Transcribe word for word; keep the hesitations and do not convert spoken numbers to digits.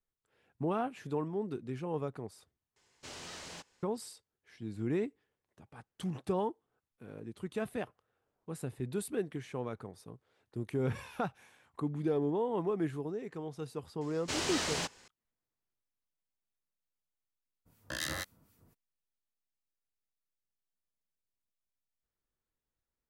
Moi, je suis dans le monde des gens en vacances. Vacances, je suis désolé, t'as pas tout le temps euh, des trucs à faire. Moi, ça fait deux semaines que je suis en vacances, hein. Donc, euh, qu'au bout d'un moment, moi, mes journées elles commencent à se ressembler un peu plus, hein.